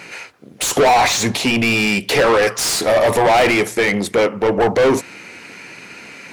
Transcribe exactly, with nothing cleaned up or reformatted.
squash, zucchini, carrots, uh, a variety of things, but but we're both